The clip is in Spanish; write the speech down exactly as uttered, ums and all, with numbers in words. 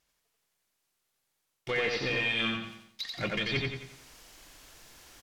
Pues eh, al principio